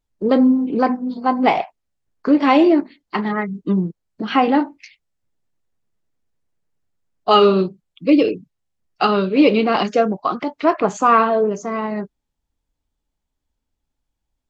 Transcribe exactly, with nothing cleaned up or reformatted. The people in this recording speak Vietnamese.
lanh lanh lanh lẹ, cứ thấy anh hai, ừ, nó hay lắm. Ừ, ví dụ, ừ, ví dụ như đang ở trên một khoảng cách rất là xa, hơn là xa.